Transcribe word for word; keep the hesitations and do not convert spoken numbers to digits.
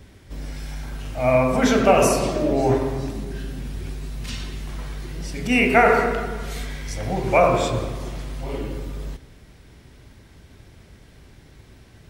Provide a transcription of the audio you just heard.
Выше таз у Сергея как? Зовут Барышня.